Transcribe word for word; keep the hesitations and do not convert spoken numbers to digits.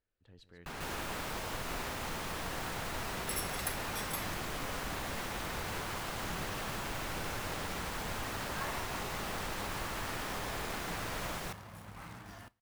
Anti-spiritual.